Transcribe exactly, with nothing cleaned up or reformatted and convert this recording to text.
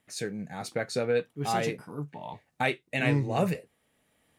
certain aspects of it. It was such I, a curveball. I and mm-hmm. I love it.